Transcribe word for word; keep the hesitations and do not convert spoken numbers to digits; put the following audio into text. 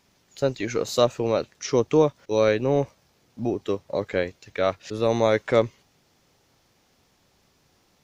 centīšos safilmēt šo to, lai, nu, būtu ok. Tā kā es domāju, ka